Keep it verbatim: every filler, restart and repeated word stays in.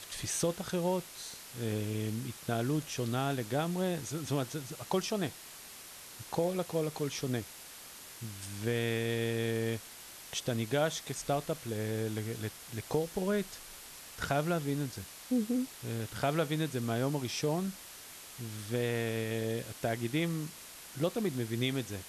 תפיסות אחרות, התנהלות שונה לגמרי, זאת אומרת, זה, זה, הכל שונה. הכל, הכל, הכל שונה. וכשאתה ניגש כסטארט-אפ לקורפורט, אתה חייב להבין את זה. Mm-hmm. אתה חייב להבין את זה מהיום הראשון, והתאגידים לא תמיד מבינים את זה.